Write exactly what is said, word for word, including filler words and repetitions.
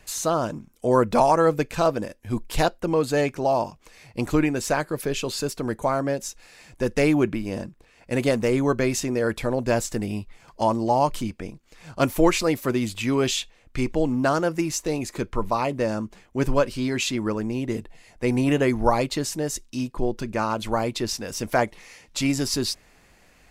son or a daughter of the covenant who kept the Mosaic law, including the sacrificial system requirements that they would be in. And again, they were basing their eternal destiny on law keeping. Unfortunately for these Jewish people, none of these things could provide them with what he or she really needed. They needed a righteousness equal to God's righteousness. In fact, Jesus'